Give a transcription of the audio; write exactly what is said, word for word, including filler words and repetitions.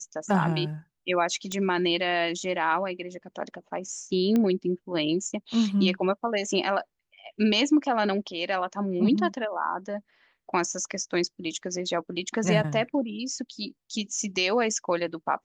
sabe? Aham. Eu acho que de maneira geral a Igreja Católica faz sim muita influência. E é Uhum. como eu falei, assim, ela, mesmo que ela não queira, ela está muito Uhum. atrelada com essas questões políticas e geopolíticas, e até Aham. por isso que, que se deu a escolha do Papa